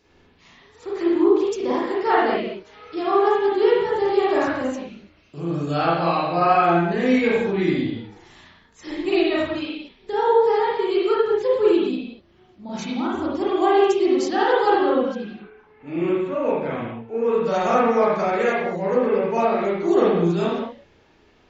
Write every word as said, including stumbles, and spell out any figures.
فکر وکړي چې دا ښه کار دی. یوه ورځ به دوی په تریاکه اخته شي. دا بابا نه یې خوري. څنګه یې نه خوري؟ دا اوکران د دې ګل په څه پوهېږي؟ ماشومان خو تل غواړي چې د مشرانو کار به وکړي. نو څه وکړم؟ اوس د هر وخت تریاکو خوړلو لپاره له کوره ووځم.